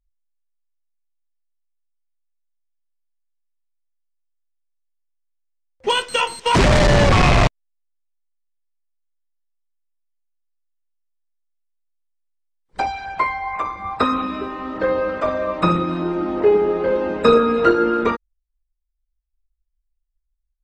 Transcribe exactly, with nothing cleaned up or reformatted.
What the fuck?